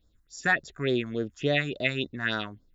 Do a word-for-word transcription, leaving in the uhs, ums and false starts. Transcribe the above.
Set screen with J eight now.